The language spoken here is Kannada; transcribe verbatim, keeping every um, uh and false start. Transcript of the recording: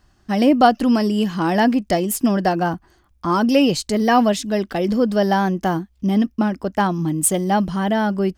ಹಳೇ ಬಾತ್ರೂಮಲ್ಲಿ ಹಾಳಾಗಿದ್ ಟೈಲ್ಸ್ ನೋಡ್ದಾಗ ಆಗ್ಲೇ ಎಷ್ಟೆಲ್ಲ ವರ್ಷಗಳ್ ಕಳ್ದ್‌ಹೋದ್ವಲ ಅಂತ ನೆನ್ಪ್ ಮಾಡ್ಕೊತಾ ಮನ್ಸೆಲ್ಲ ಭಾರ ಆಗೋಯ್ತು.